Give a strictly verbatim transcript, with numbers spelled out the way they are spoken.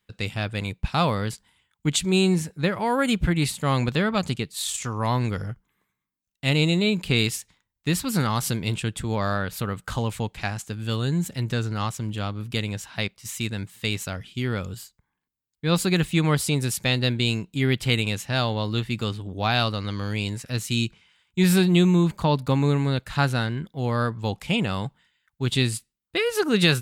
that they have any powers, which means they're already pretty strong, but they're about to get stronger. And in any case, this was an awesome intro to our sort of colorful cast of villains and does an awesome job of getting us hyped to see them face our heroes. We also get a few more scenes of Spandam being irritating as hell while Luffy goes wild on the Marines as he uses a new move called Gomu no Kazan, or Volcano, which is basically just